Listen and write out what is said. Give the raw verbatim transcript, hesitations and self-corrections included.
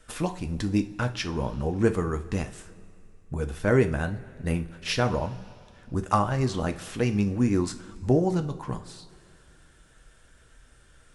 flocking to the Acheron, or river of death, where the ferryman named Charon, with eyes like flaming wheels, bore them across.